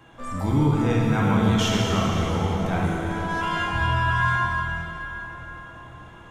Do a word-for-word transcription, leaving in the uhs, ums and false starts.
گروه نمایش رادیو دریایی